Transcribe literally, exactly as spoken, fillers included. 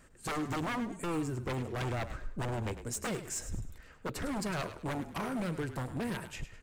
So the new areas of the brain light up when we make mistakes. Well, it turns out when our numbers don't match,